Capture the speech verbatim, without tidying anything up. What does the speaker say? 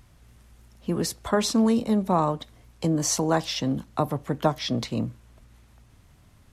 He was personally involved in the selection of a production team.